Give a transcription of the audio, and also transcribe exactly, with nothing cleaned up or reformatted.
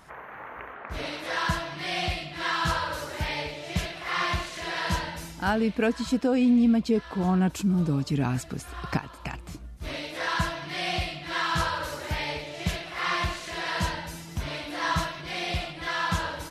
Ali proći će to i njima će konačno doći raspust kad tad.